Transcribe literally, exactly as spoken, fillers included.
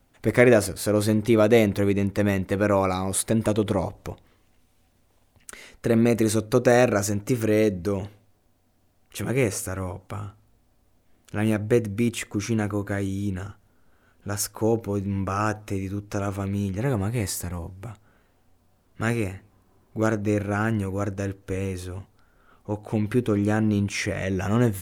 Per carità, se lo sentiva dentro evidentemente, però l'ha ostentato troppo. Tre metri sottoterra, senti freddo. Cioè, ma che è sta roba? La mia bad bitch cucina cocaina. La scopo imbatte di tutta la famiglia. Raga, ma che è sta roba? Ma che? Guarda il ragno, guarda il peso. Ho compiuto gli anni in cella. Non è